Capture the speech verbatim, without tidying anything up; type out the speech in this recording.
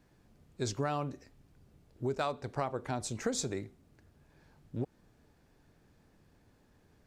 is ground without the proper concentricity,